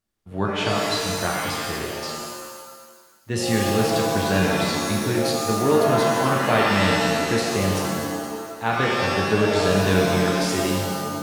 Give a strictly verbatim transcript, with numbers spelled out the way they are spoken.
workshops and practice periods. This year's list of presenters includes the world's most quantified man, Chris Danson, abbot of the Village Zendo, New York City,